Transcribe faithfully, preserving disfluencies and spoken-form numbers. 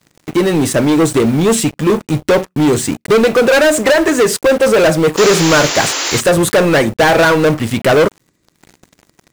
tienen mis amigos de Music Club y Top Music, donde encontrarás grandes descuentos de las mejores marcas. ¿Estás buscando una guitarra, un amplificador?